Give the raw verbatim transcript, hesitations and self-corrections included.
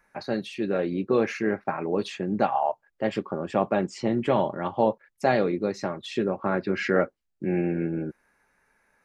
打算去的一个是法罗群岛，但是可能需要办签证，然后再有一个想去的话就是嗯